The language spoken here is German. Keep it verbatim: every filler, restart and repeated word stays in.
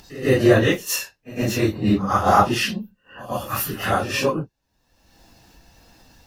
Der Dialekt enthält neben arabischen auch afrikanische und